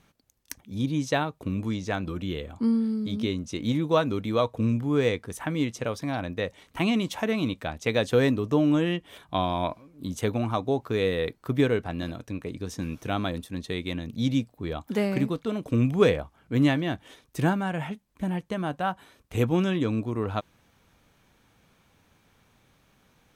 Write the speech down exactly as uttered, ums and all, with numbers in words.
일이자 공부이자 놀이예요. 음. 이게 이제 일과 놀이와 공부의 그 삼위일체라고 생각하는데 당연히 촬영이니까 제가 저의 노동을 어, 이 제공하고 그의 급여를 받는 어떤 그 이것은 드라마 연출은 저에게는 일이고요. 네. 그리고 또는 공부예요. 왜냐하면 드라마를 할 편 할 때마다 대본을 연구를 하고